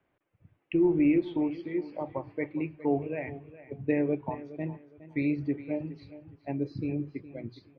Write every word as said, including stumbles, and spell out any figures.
Two-wave sources are perfectly coherent if they have a constant phase difference and the same frequency.